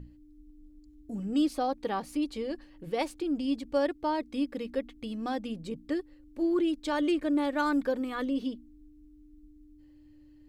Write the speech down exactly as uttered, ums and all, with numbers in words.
उन्नी सौ त्रासी च वैस्टइंडीज पर भारती क्रिकट टीमा दी जित्त पूरी चाल्ली कन्नै र्हान करने आह्‌ली ही!